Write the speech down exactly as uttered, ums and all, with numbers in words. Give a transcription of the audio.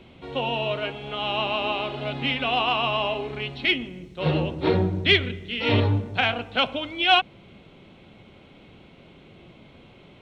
Tornar di Lauricinto, dirti per te pugna